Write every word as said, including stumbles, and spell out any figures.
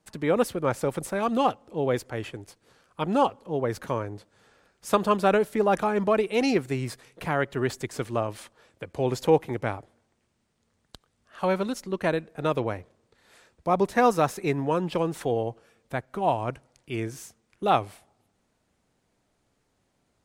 have to be honest with myself and say, I'm not always patient. I'm not always kind. Sometimes I don't feel like I embody any of these characteristics of love that Paul is talking about. However, let's look at it another way. The Bible tells us in First John four that God is love.